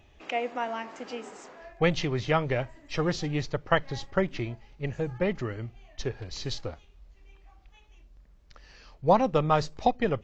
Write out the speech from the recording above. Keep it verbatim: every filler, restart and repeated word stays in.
gave my life to Jesus. When she was younger, Charissa used to practice preaching in her bedroom to her sister. One of the most popular